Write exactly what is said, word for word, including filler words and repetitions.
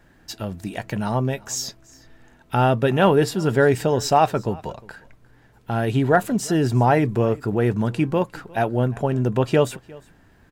of the economics. Uh, but no, this was a very philosophical book. Uh, he references my book, The Way of Monkey book, at one point in the book. He also